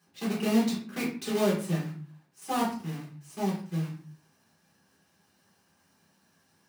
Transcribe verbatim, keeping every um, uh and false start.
She began to creep towards him, softly, softly.